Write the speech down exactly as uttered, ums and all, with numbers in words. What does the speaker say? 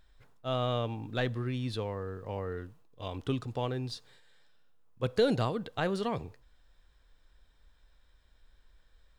um, libraries or, or um, tool components. But turned out I was wrong.